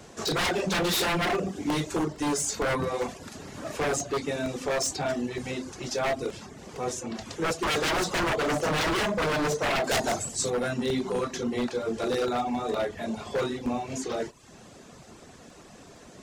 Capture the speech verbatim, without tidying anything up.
Tibetan tradition, we put this for the first beginning, first time we meet each other personally. So when we go to meet uh, Dalai Lama, like and holy monks, like